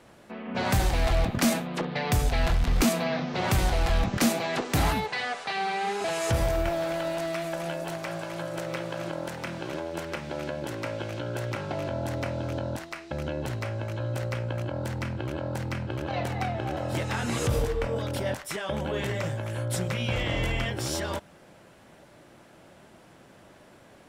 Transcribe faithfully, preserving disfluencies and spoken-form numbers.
Down with it to the end, show.